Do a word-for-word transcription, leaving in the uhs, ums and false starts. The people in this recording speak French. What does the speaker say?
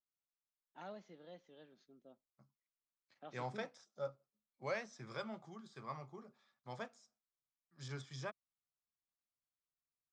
Ah ouais, c'est vrai, c'est vrai, je me souviens de ça. Alors Et c'est en cool. fait, heu ouais, c'est vraiment cool, c'est vraiment cool. Mais en fait, je suis ja